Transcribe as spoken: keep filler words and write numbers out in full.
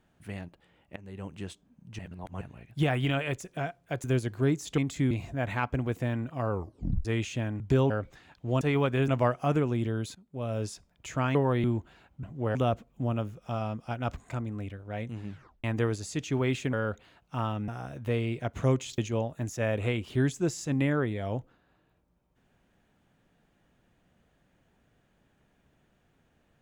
vent, and they don't just jam in the bandwagon. Yeah, you know, it's, uh, it's there's a great story to, that happened within our organization. Builder, one tell you what, one of our other leaders was trying to where up one of um, an up and coming leader, right? Mm-hmm. And there was a situation where um, uh, they approached the individual and said, "Hey, here's the scenario."